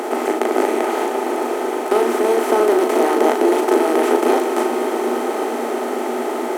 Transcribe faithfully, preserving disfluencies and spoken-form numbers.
Nilsson debuterade nittonhundrasjuttioett.